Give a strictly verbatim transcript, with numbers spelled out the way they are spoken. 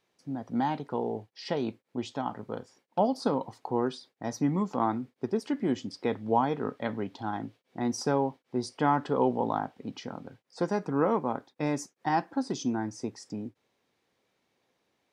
mathematical shape we started with. Also, of course, as we move on, the distributions get wider every time, and so they start to overlap each other, so that the robot is at position nine sixty